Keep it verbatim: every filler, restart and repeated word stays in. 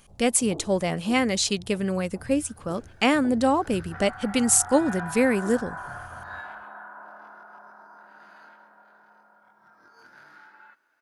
Betsy had told Aunt Hannah she had given away the crazy quilt and the doll baby, but had been scolded very little.